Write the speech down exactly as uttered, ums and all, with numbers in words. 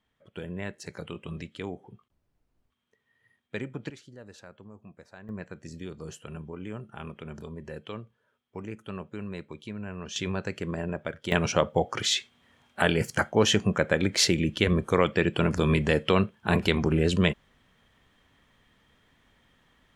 από το εννέα τοις εκατό των δικαιούχων. Περίπου τρεις χιλιάδες άτομα έχουν πεθάνει μετά τις δύο δόσεις των εμβολίων, άνω των εβδομήντα ετών, πολλοί εκ των οποίων με υποκείμενα νοσήματα και με αναπαρκή ανοσοαπόκριση. Άλλοι επτακόσιοι έχουν καταλήξει σε ηλικία μικρότερη των εβδομήντα ετών, αν και εμβολιασμένοι.